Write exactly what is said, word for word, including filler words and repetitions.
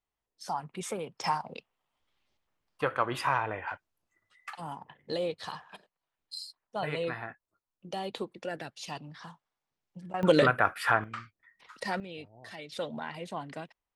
สอนพิเศษใช่เกี่ยวกับวิชาอะไรครับอ่าเลขค่ะสอนเลขนะฮะได้ทุกระดับชั้นค่ะได้หมดเลยระดับชั้นถ้ามีใครส่งมาให้สอนก็